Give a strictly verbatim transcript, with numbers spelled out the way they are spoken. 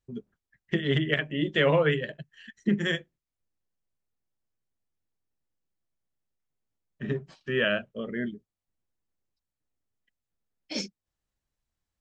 Y a ti te odia. Sí, ah, horrible.